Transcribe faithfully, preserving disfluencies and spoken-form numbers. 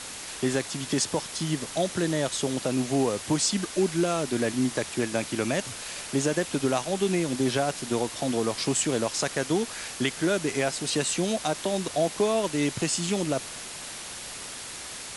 Les activités sportives en plein air seront à nouveau possibles au-delà de la limite actuelle d'un kilomètre. Les adeptes de la randonnée ont déjà hâte de reprendre leurs chaussures et leurs sacs à dos. Les clubs et associations attendent encore des précisions de la